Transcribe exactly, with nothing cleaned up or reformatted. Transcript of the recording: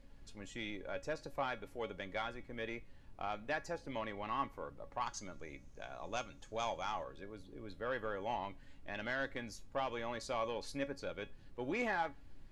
When she uh, testified before the Benghazi Committee, uh, that testimony went on for approximately uh, eleven, twelve hours. It was, it was very, very long, and Americans probably only saw little snippets of it. But we have